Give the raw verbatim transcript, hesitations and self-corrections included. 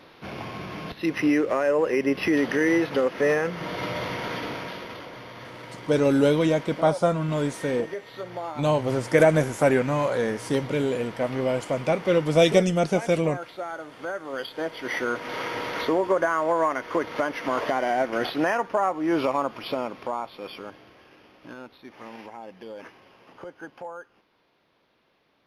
C P U idle, eighty-two degrees, no fan. Pero luego ya que pasan uno dice, no, pues es que era necesario, ¿no? Eh, siempre el, el cambio va a espantar, pero pues hay que animarse a hacerlo. So we'll go down, we'll run a quick benchmark out of Everest, and that'll probably use one hundred percent of the processor. And let's see if I remember how to do it. Quick report.